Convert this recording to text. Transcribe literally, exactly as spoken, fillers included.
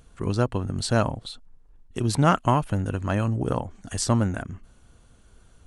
rose up of themselves. It was not often that of my own will I summoned them.